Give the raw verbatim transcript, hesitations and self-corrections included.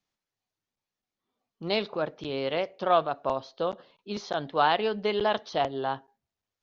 Nel quartiere trova posto il santuario dell'Arcella.